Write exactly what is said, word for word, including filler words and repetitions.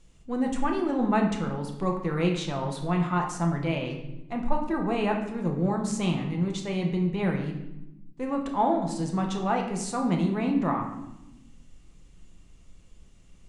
When the twenty little mud turtles broke their eggshells one hot summer day and poked their way up through the warm sand in which they had been buried, they looked almost as much alike as so many raindrops.